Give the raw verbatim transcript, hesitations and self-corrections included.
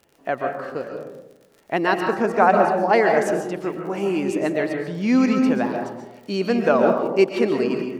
ever could. And that's because God has wired us in different ways, and there's beauty to that, even though it can lead